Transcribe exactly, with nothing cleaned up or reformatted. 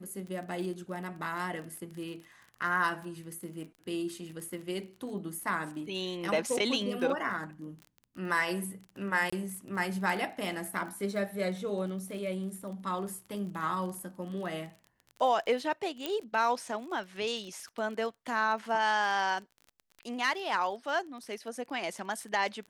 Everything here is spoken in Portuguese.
você vê a Baía de Guanabara, você vê aves, você vê peixes, você vê tudo, sabe? Sim, é um deve ser pouco lindo. demorado, mas, mas, mas vale a pena, sabe? Você já viajou? Eu não sei aí em São Paulo se tem balsa, como é. Ó, eu já peguei balsa uma vez quando eu tava em Arealva, não sei se você conhece, é uma cidade